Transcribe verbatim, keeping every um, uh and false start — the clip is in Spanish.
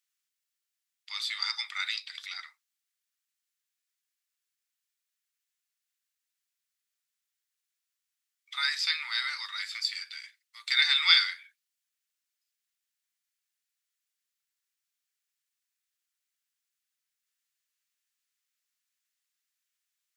Pues si vas a comprar Intel, claro. Ryzen nueve o Ryzen siete. ¿O quieres el nueve?